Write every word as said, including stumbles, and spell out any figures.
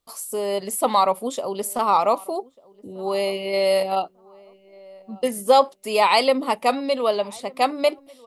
شخص لسه معرفوش او لسه هعرفه، وبالظبط يا عالم هكمل ولا مش هكمل.